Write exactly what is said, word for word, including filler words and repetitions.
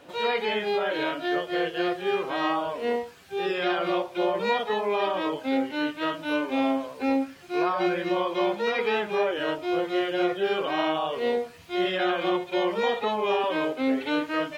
Tekiläjän jokeja vilhaulu, ja loppuun matulaulu, keskikantolaulu. Lammimoton tekiläjän jokeja vilhaulu, ja loppuun matulaulu, keskikantolaulu.